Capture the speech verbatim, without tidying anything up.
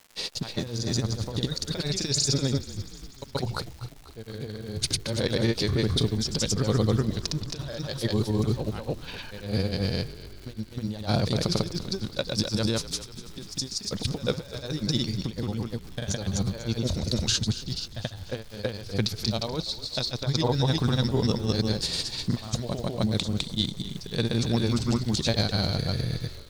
Men jeg er faktisk en del af musik. Fordi der er også, altså der er hele den her kultur med, at man i elektronisk musik er